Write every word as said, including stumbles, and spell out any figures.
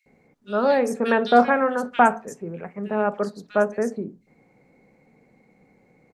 ¿no? Y se me antojan unos pastes, y la gente va por sus pastes y